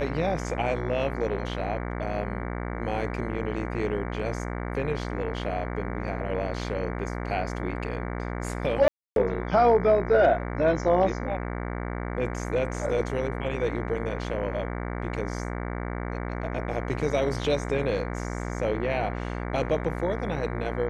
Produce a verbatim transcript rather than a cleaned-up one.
Uh, yes, I love Little Shop. Um, my community theater just finished Little Shop, and we had our last show this past weekend. So, whoa, how about that? That's awesome. Yeah, it's that's that's really funny that you bring that show up because uh, because I was just in it. So yeah, uh, but before then I had never